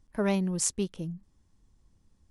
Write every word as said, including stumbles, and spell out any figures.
Karain was speaking.